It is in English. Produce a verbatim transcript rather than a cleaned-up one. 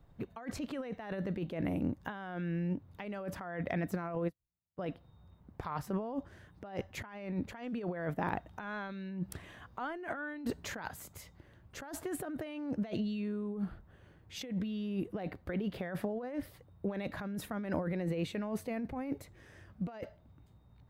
articulate that at the beginning. Um, I know it's hard and it's not always like possible, but try and try and be aware of that. Um, unearned trust. Trust is something that you should be like pretty careful with when it comes from an organizational standpoint, but